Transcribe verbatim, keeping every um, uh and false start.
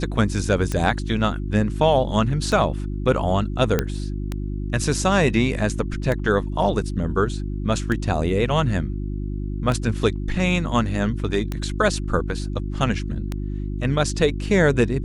consequences of his acts do not then fall on himself, but on others. And society, as the protector of all its members, must retaliate on him, must inflict pain on him for the express purpose of punishment, and must take care that if